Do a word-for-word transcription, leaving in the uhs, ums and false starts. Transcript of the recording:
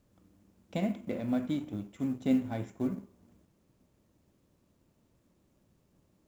Can I take the M R T to Chung Cheng High School?